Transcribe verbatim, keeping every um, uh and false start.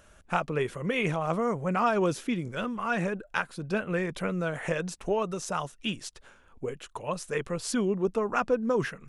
Happily for me, however, when I was feeding them, I had accidentally turned their heads toward the southeast, which course they pursued with a rapid motion.